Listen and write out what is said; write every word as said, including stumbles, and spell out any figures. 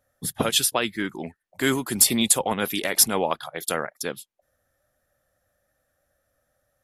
was purchased by Google, Google continued to honor the X No Archive directive.